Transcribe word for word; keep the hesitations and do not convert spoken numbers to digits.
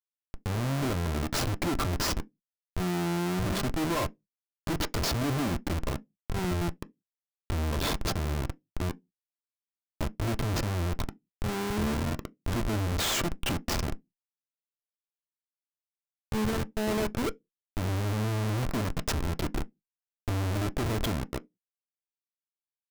設計図です。そこが、できたその方を言っていた。しょっちゅうですね。